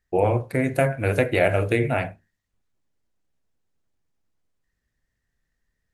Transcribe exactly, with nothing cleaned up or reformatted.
của cái tác nữ tác giả nổi tiếng này.